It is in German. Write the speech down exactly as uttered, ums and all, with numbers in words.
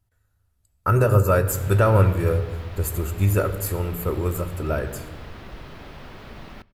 Andererseits bedauern wir das durch diese Aktionen verursachte Leid.